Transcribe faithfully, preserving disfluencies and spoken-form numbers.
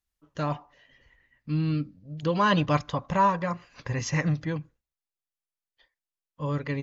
Ta- Mm, domani parto a Praga, per esempio. Ho organizzato